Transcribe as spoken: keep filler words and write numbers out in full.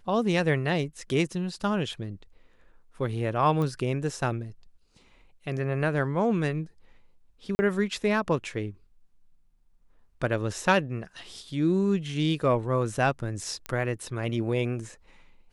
All the other knights gazed in astonishment, for he had almost gained the summit, and in another moment he would have reached the apple tree. But of a sudden a huge eagle rose up and spread its mighty wings,